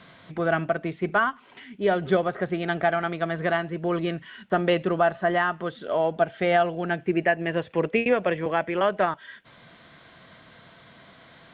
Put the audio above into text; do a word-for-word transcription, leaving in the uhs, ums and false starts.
podran participar, i els joves que siguin encara una mica més grans i vulguin també trobar-se allà doncs, o per fer alguna activitat més esportiva, per jugar a pilota,